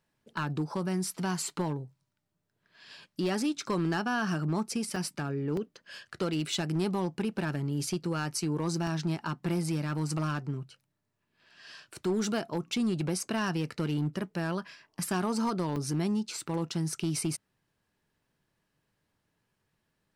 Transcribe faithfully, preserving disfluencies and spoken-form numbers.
a duchovenstva spolu. Jazyčkom na váhach moci sa stal ľud, ktorý však nebol pripravený situáciu rozvážne a prezieravo zvládnuť. V túžbe odčiniť bezprávie, ktorým trpel, sa rozhodol zmeniť spoločenský systém.